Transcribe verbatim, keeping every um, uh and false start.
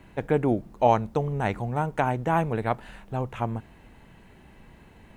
แต่กระดูกอ่อนตรงไหนของร่างกายได้หมดเลยครับเราทำ